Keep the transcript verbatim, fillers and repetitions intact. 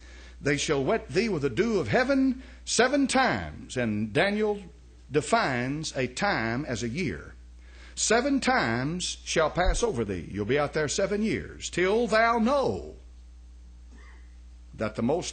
They shall wet thee with the dew of heaven seven times. And Daniel defines a time as a year. Seven times shall pass over thee. You'll be out there seven years, till thou know that the Most